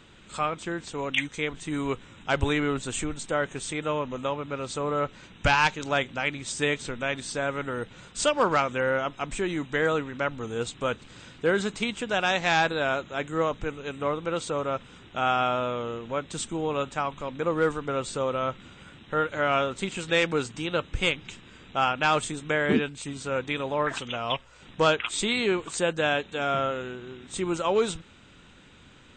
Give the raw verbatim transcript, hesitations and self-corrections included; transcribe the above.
concerts when you came to, I believe it was the Shooting Star Casino in Monoma, Minnesota, back in like ninety-six or ninety-seven or somewhere around there. I'm, I'm sure you barely remember this, but there's a teacher that I had. Uh, I grew up in, in northern Minnesota, uh, went to school in a town called Middle River, Minnesota. Her, her uh, teacher's name was Dina Pink. Uh, now she's married and she's uh, Dina Lawrence now. But she said that uh, she was always